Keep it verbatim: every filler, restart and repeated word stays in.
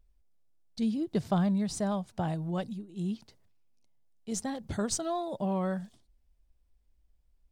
Do you define yourself by what you eat? Is that personal or